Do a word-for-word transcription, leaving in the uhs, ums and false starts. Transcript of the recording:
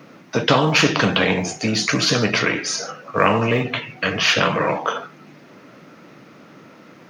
The township contains these two cemeteries: Round Lake and Shamrock.